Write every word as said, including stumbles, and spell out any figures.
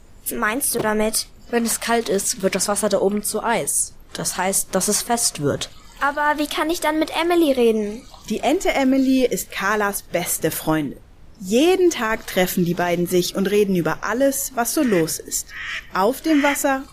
Was meinst du damit? Wenn es kalt ist, wird das Wasser da oben zu Eis. Das heißt, dass es fest wird. Aber wie kann ich dann mit Emily reden? Die Ente Emily ist Carlas beste Freundin. Jeden Tag treffen die beiden sich und reden über alles, was so los ist. Auf dem Wasser